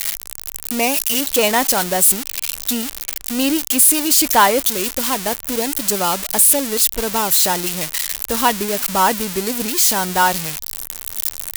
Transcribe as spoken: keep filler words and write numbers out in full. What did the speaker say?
ਮੈਂ ਇਹ ਕਹਿਣਾ ਚਾਹੁੰਦਾ ਸੀ ਕਿ ਮੇਰੀ ਕਿਸੇ ਵੀ ਸ਼ਿਕਾਇਤ ਲਈ ਤੁਹਾਡਾ ਤੁਰੰਤ ਜਵਾਬ ਅਸਲ ਵਿੱਚ ਪ੍ਰਭਾਵਸ਼ਾਲੀ ਹੈ। ਤੁਹਾਡੀ ਅਖ਼ਬਾਰ ਦੀ ਡਿਲੀਵਰੀ ਸ਼ਾਨਦਾਰ ਹੈ।